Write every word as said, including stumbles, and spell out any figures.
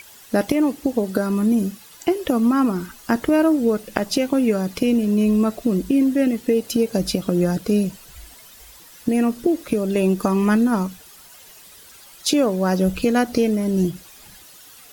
Latin opuko gamo ni ento mama atwero wot aceko yo atir i nying makun in bene pe tye ka ceko yo atir. Min opuki oling kong manok ci owajo ki latine ni